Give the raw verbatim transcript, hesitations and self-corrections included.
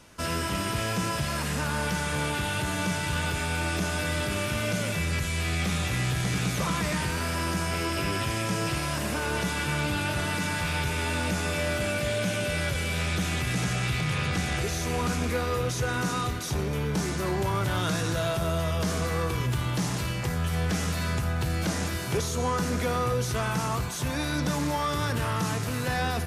Goes out to the one I love. This one goes out to the one I've left